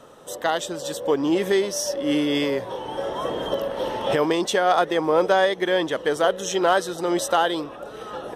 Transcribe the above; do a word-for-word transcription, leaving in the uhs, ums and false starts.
Os caixas disponíveis e realmente a, a demanda é grande. Apesar dos ginásios não estarem